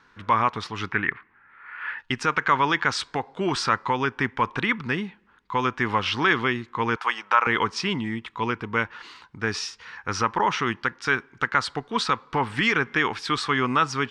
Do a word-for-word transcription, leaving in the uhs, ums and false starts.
багато служителів. І це така велика спокуса, коли ти потрібний, коли ти важливий, коли твої дари оцінюють, коли тебе десь запрошують. Так це така спокуса повірити в цю свою надзвичайну